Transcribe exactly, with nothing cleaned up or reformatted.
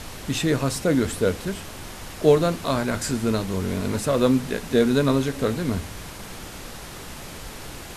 bir şeyi hasta göstertir. Oradan ahlaksızlığına doğru yani. Mesela adamı devreden alacaklar değil mi?